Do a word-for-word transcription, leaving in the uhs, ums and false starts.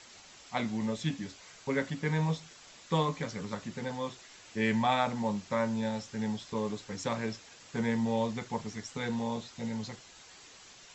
algunos sitios, porque aquí tenemos todo que hacer, o sea, aquí tenemos eh, mar, montañas, tenemos todos los paisajes, tenemos deportes extremos, tenemos